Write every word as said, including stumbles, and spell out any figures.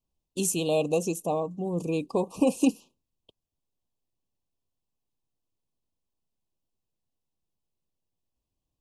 Y sí, la verdad sí estaba muy rico.